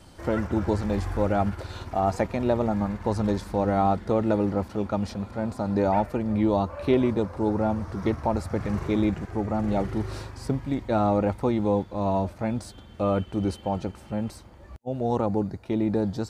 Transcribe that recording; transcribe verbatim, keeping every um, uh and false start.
two percent for um, uh, second level and one percent for uh, third level referral commission, friends. And they are offering you a K Leader program. To get participate in K Leader program, you have to simply uh, refer your uh, friends uh, to this project, friends. Know more about the K Leader, just